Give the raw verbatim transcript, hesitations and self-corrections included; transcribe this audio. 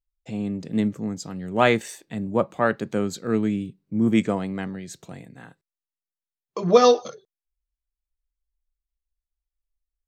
maintained an influence on your life, and what part did those early movie-going memories play in that? Well,